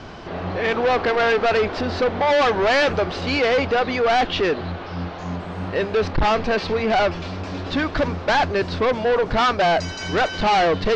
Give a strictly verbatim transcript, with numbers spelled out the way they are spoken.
And welcome everybody to some more random C A W action. In this contest we have two combatants from Mortal Kombat, Reptile taking